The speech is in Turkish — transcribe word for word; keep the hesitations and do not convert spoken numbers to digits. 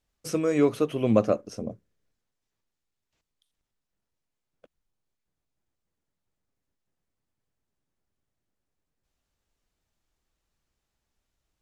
tatlısı mı yoksa tulumba tatlısı mı?